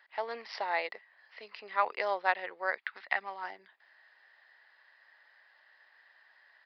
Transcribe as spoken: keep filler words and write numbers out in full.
Helen sighed, thinking how ill that had worked with Emmeline.